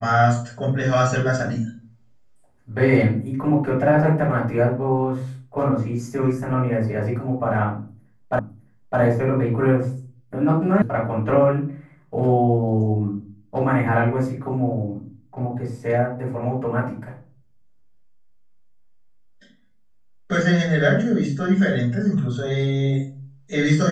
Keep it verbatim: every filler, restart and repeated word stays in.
más compleja va a ser la salida. Ven, ¿y como que otras alternativas vos conociste o viste en la universidad, así como para, para esto de los vehículos, no, no para control o, o manejar algo así como, como que sea de forma automática? Pues en general yo he visto diferentes, incluso he, he visto